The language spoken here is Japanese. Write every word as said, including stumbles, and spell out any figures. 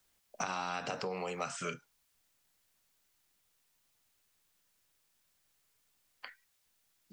ああ、だと思います。